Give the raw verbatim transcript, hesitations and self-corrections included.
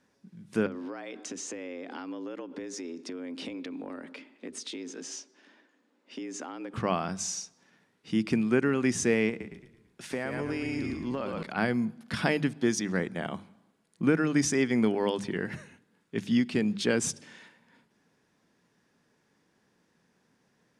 the right to say, I'm a little busy doing kingdom work. It's Jesus. He's on the cross. He can literally say, family, look, I'm kind of busy right now. Literally saving the world here. If you can just